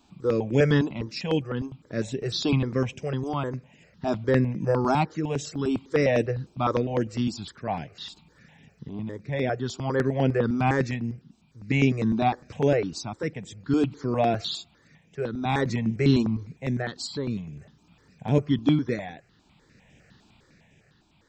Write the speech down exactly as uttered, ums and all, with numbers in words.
the women and children, as is seen in verse twenty-one, have been miraculously fed by the Lord Jesus Christ. And okay, I just want everyone to imagine being in that place. I think it's good for us to imagine being in that scene. I hope you do that.